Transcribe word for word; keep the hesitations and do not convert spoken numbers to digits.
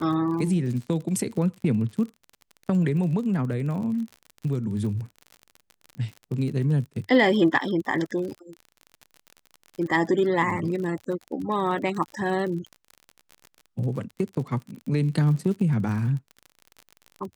À. Cái gì tôi cũng sẽ có điểm một chút, xong đến một mức nào đấy nó vừa đủ dùng. Tôi nghĩ đấy mới là thế. Đấy là hiện tại hiện tại là tôi hiện tại là tôi đi làm nhưng mà tôi cũng uh, đang học thêm. Ồ, vẫn tiếp tục học lên cao trước cái hả bà? Không,